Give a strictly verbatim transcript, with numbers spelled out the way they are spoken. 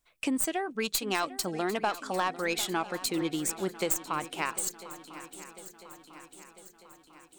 Consider reaching out to learn about collaboration opportunities with this podcast.